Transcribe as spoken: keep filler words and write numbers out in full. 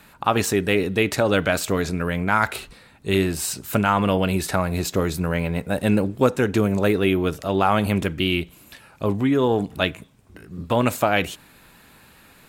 obviously they, they tell their best stories in the ring. Knock is phenomenal when he's telling his stories in the ring, and and what they're doing lately with allowing him to be a real, like, bona fide